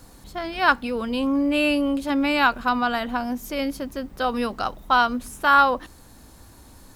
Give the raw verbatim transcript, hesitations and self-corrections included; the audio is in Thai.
ฉันอยากอยู่นิ่งๆฉันไม่อยากทำอะไรทั้งสิ้นฉันจะจมอยู่กับความเศร้า